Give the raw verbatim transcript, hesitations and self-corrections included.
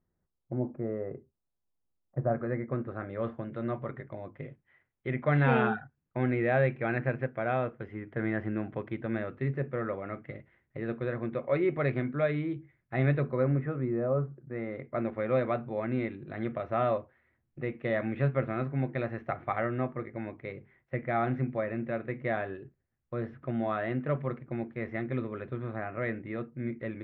como que estar de que con tus amigos juntos, ¿no? Porque como que ir con Sí, la, con la idea de que van a estar separados, pues sí termina siendo un poquito medio triste, pero lo bueno que ellos tocó estar juntos. Oye, y por ejemplo, ahí, a mí me tocó ver muchos videos de cuando fue lo de Bad Bunny el año pasado, de que a muchas personas como que las estafaron, ¿no? Porque como que se quedaban sin poder entrar de que al, pues como adentro, porque como que decían que los boletos los habían revendido mi- el